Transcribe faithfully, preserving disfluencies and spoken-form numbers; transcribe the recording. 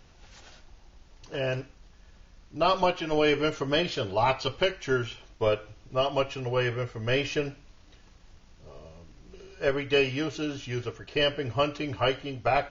And not much in the way of information, lots of pictures, but not much in the way of information. Uh, everyday uses, use it for camping, hunting, hiking, back